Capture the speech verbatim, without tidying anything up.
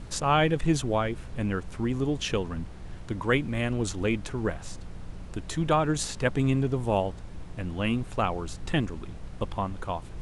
Side of his wife and their three little children, the great man was laid to rest, the two daughters stepping into the vault and laying flowers tenderly upon the coffin.